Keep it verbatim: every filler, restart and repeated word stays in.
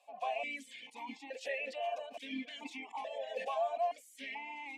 ways. Don't you change anything that you only wanna see.